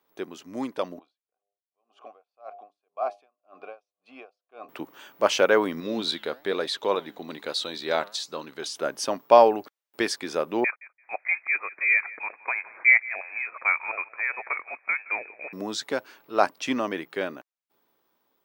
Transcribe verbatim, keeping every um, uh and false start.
Temos muita música. Vamos conversar com Sebastián Andrés Dias Canto, bacharel em música pela Escola de Comunicações e Artes da Universidade de São Paulo, pesquisador, música latino-americana.